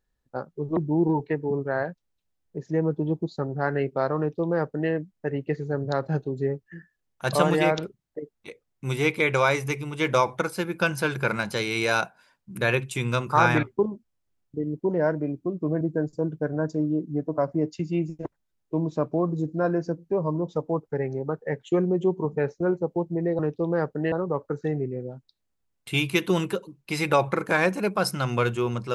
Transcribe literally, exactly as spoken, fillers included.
हाँ, तो तू दूर होके बोल रहा है, इसलिए मैं तुझे कुछ समझा नहीं पा रहा हूँ, नहीं तो मैं अपने तरीके से समझाता तुझे। अच्छा, और मुझे एक यार एक- मुझे एक एडवाइस दे कि मुझे डॉक्टर से भी कंसल्ट करना चाहिए या डायरेक्ट च्युइंगम हाँ खाएं। बिल्कुल, बिल्कुल यार बिल्कुल, तुम्हें भी कंसल्ट करना चाहिए, ये तो काफी अच्छी चीज है। तुम सपोर्ट जितना ले सकते हो हम लोग सपोर्ट करेंगे, बट एक्चुअल में जो प्रोफेशनल सपोर्ट मिलेगा, नहीं तो मैं अपने डॉक्टर से ही मिलेगा। ठीक है, तो उनका किसी डॉक्टर का है तेरे पास नंबर जो मतलब